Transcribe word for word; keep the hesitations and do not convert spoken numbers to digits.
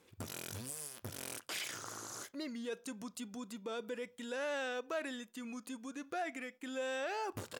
Nemi ya tibu tibu di baberekla, barele timu tibu di bagrekla.